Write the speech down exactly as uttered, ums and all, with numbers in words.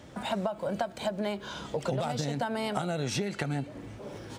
بحبك وانت بتحبني وكل شيء تمام. انا رجال كمان